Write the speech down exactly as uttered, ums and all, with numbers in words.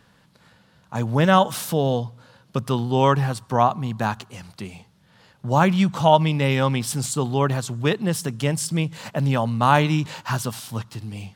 I went out full, but the Lord has brought me back empty. Why do you call me Naomi, since the Lord has witnessed against me and the Almighty has afflicted me?